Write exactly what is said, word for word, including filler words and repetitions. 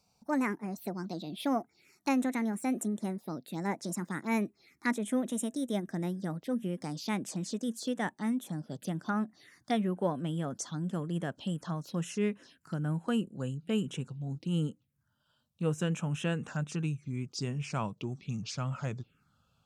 过量而死亡的人数。但州长纽森今天否决了这项法案。他指出，这些地点可能有助于改善城市地区的安全和健康，但如果没有强有力的配套措施，可能会违背这个目的。纽森重申，他致力于减少毒品伤害的